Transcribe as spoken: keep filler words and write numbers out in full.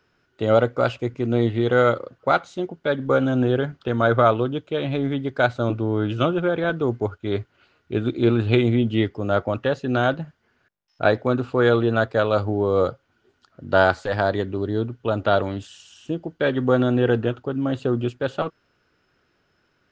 Tem hora que eu acho que aqui no Envira, quatro, cinco pés de bananeira tem mais valor do que a reivindicação dos onze vereadores, porque eles, eles reivindicam, não acontece nada. Aí quando foi ali naquela rua da Serraria do Rildo, plantaram uns cinco pés de bananeira dentro, quando amanheceu o dia, o pessoal